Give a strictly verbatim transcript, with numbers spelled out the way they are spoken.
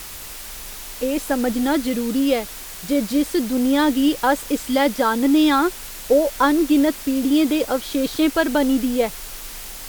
एह् समझना जरूरी ऐ जे जिस दुनिया गी अस इसलै जानने आं ओह् अनगिनत पीढ़ियें दे अवशेशें पर बनी दी ऐ।